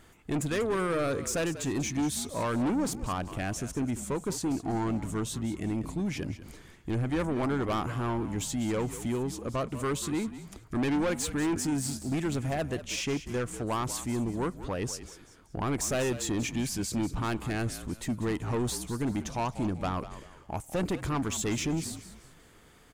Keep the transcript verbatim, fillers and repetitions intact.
And today we're uh, excited to introduce our newest podcast that's going to be focusing on diversity and inclusion. You know, have you ever wondered about how your C E O feels about diversity? Or maybe what experiences leaders have had that shape their philosophy in the workplace? Well, I'm excited to introduce this new podcast with two great hosts. We're going to be talking about authentic conversations,